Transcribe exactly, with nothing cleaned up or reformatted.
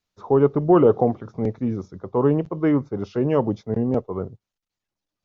Происходят и более комплексные кризисы, которые не поддаются решению обычными методами.